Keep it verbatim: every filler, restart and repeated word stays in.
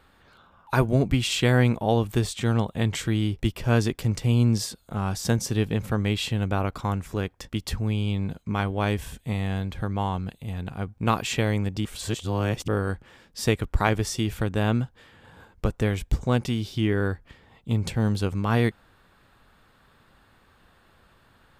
I won't be sharing all of this journal entry because it contains uh, sensitive information about a conflict between my wife and her mom, and I'm not sharing the details for sake of privacy for them, but there's plenty here in terms of my